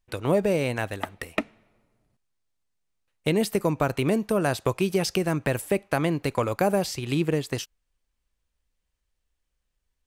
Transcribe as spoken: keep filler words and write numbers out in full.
nueve en adelante. En este compartimento las boquillas quedan perfectamente colocadas y libres de